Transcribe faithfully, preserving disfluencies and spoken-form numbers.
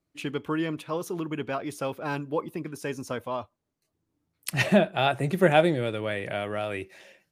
YouTuber Pretium. Tell us a little bit about yourself and what you think of the season so far. uh, thank you for having me, by the way, uh, Riley.